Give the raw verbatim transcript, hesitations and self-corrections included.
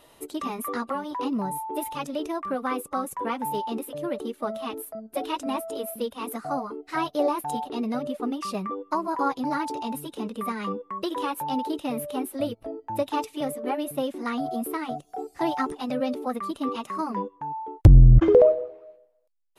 Kittens are burrowing animals. This cat litter provides both privacy and security for cats. The cat nest is thick as a whole, high elastic and no deformation. Overall enlarged and thickened design. Big cats and kittens can sleep. The cat feels very safe lying inside. Hurry up and rent for the kitten at home.